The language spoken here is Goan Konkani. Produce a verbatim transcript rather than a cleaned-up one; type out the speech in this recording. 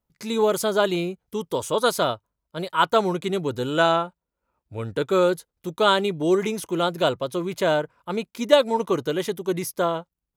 इतलीं वर्सां जालीं तूं तसोच आसा आनी आतां म्हूण कितें बदल्ला? म्हणटकच तुका आनी बोर्डिंग स्कूलांत घालपाचो विचार आमी कित्याक म्हूण करतलेशें तुका दिसता?